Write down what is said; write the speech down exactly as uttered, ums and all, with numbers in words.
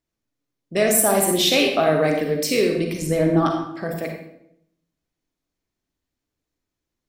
Their size and shape are irregular too because they are not perfect.